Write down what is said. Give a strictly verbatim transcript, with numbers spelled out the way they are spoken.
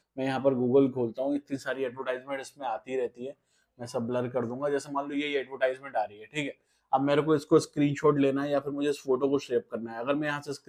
मैं यहाँ पर गूगल खोलता हूँ, इतनी सारी एडवर्टाइजमेंट इसमें आती रहती है, मैं सब ब्लर कर दूंगा। जैसे मान लो ये एडवर्टाइजमेंट आ रही है, ठीक है। अब मेरे को इसको स्क्रीनशॉट लेना है या फिर मुझे इस फोटो को सेव करना है। अगर मैं यहाँ से